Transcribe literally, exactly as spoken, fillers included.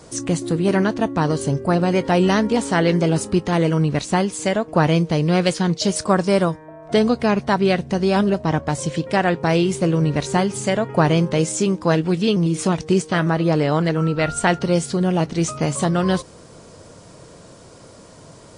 que estuvieron atrapados en cueva de Tailandia salen del hospital El Universal. cero cuarenta y nueve Sánchez Cordero, tengo carta abierta de AMLO para pacificar al país. del Universal. cero cuarenta y cinco El bullying hizo artista a María León. El Universal. tres uno La tristeza no nos